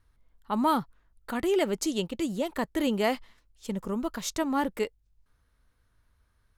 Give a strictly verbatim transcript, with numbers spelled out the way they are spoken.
அம்மா, கடையில வச்சு என்கிட்ட ஏன் கத்துறீங்க? எனக்கு ரொம்ப கஷ்டமா இருக்கு.